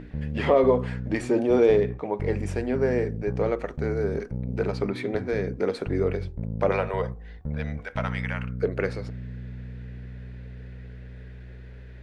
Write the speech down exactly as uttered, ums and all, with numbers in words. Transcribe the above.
Yo hago diseño de, como que el diseño de, de toda la parte de, de las soluciones de, de los servidores para la nube, de, de para migrar de empresas.